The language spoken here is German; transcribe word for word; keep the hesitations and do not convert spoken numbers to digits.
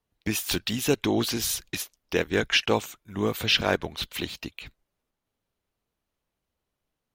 Bis zu dieser Dosis ist der Wirkstoff nur verschreibungspflichtig.